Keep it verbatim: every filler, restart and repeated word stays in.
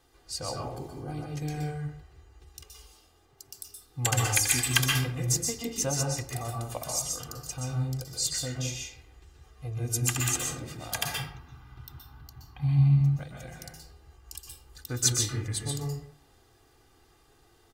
So I'll put right there. Minus fifteen. Let's make it just a tad faster. Time to stretch. And let's make it seventy-five. And right there. Let's preview this one.